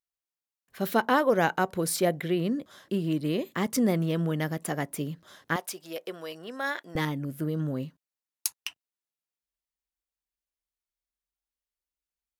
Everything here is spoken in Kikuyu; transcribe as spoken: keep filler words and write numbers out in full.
Baba agũra apple cia green igĩrĩ, atinania ĩmwe na gatagatĩ, atigia ĩmwe ng'ima na nuthu ĩmwe.